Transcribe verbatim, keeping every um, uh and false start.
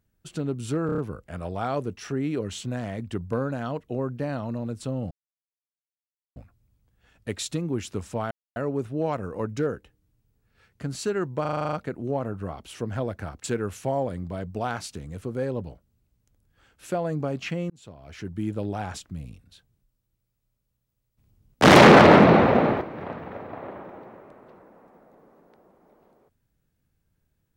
Just an observer and allow the tree or snag to burn out or down on its own. Extinguish the fire with water or dirt. Consider bucket water drops from helicopters. Consider falling by blasting if available. Felling by chainsaw should be the last means.